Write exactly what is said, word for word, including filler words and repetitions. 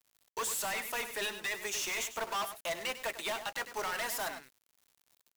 ਉਸ ਸਾਈ-ਫਾਈ ਫਿਲਮ ਦੇ ਵਿਸ਼ੇਸ਼ ਪ੍ਰਭਾਵ ਇੰਨੇ ਘਟੀਆ ਅਤੇ ਪੁਰਾਣੇ ਸਨ